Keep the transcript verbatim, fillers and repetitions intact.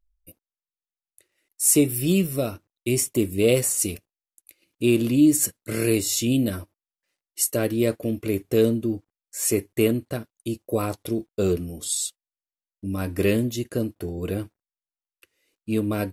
Se viva estivesse, Elis Regina estaria completando setenta e quatro anos. Uma grande cantora e uma